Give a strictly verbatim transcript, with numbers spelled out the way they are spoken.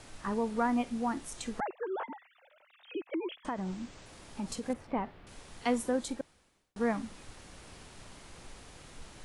I will run at once to suddenly, and took a step, as though to go to the room.